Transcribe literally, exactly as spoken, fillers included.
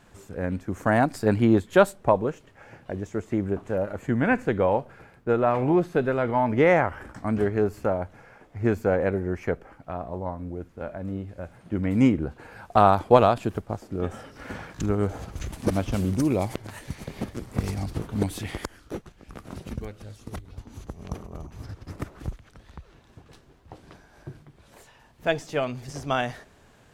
and to France, and he is just published, I just received it uh, a few minutes ago, the La Rousse de la Grande Guerre, under his, uh, his uh, editorship, uh, along with uh, Annie uh, Duménil. Uh, voilà, je te passe le, le, le machin bidou là, et on peut commencer. Tu dois t'asseoir là. Thanks, John. This is my